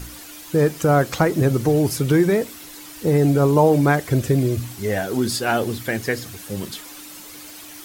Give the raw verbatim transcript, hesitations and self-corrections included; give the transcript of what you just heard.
that uh, Clayton had the balls to do that, and the long march continued. Yeah, it was uh, it was a fantastic performance